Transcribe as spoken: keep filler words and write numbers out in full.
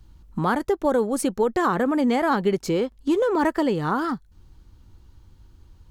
மரத்துப் போற ஊசி போட்டு அரை மணி நேரம் ஆகிடுச்சு, இன்னும் மரக்கலையா?